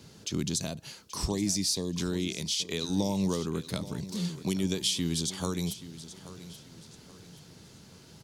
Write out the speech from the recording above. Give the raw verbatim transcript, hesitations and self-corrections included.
She had just had crazy surgery and she, a long road to recovery. We knew that she was just hurting.